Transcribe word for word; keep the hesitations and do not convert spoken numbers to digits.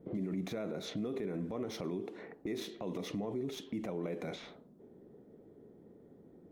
minoritzades no tenen bona salut és el dels mòbils i tauletes.